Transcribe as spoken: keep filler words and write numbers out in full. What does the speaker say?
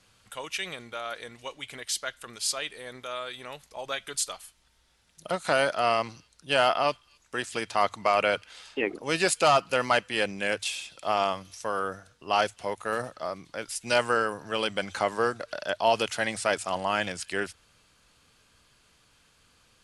coaching and uh, and what we can expect from the site and uh, you know, all that good stuff. Okay. Um, yeah, I'll briefly talk about it. Yeah. We just thought there might be a niche um, for live poker. Um, it's never really been covered. All the training sites online is geared